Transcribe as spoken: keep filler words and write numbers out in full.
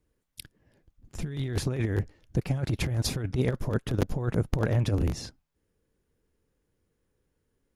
Three years later, the county transferred the airport to the Port of Port Angeles.